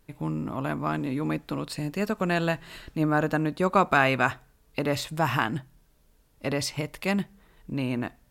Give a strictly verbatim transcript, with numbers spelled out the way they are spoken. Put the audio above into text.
kun olen vain jumittunut siihen tietokoneelle, niin mä yritän nyt joka päivä edes vähän, edes hetken, niin